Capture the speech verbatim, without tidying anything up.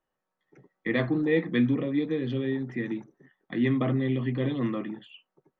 Erakundeek beldurra diote desobedientziari, haien barne logikaren ondorioz.